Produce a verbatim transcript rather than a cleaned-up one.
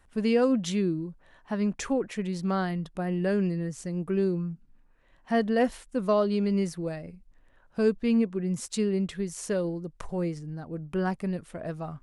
For the old Jew, having tortured his mind by loneliness and gloom, had left the volume in his way, hoping it would instill into his soul the poison that would blacken it forever.